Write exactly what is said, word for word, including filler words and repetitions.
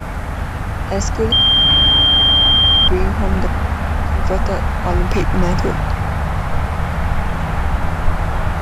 Escalade bring home the coveted Olympic medal.